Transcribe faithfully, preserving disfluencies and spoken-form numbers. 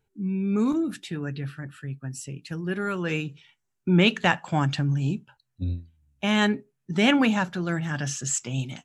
move to a different frequency, to literally make that quantum leap. Mm. And then we have to learn how to sustain it.